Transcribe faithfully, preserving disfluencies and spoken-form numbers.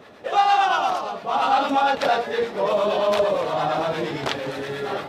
बाबा मदद को आई है।